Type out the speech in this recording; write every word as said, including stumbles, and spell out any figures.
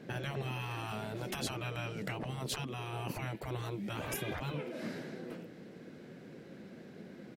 اليوم نتجه على الكابون، ان شاء الله خويا نكون عند حسن الظن.